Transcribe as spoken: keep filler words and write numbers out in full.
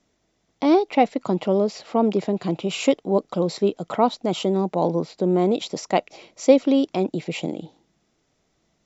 air traffic controllers from different countries should work closely across national borders to manage the Sky safely and efficiently